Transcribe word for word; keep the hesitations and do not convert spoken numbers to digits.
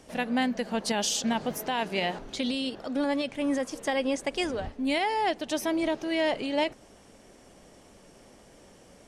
Fragmenty chociaż na podstawie. Czyli oglądanie ekranizacji wcale nie jest takie złe? Nie, to czasami ratuje i lek.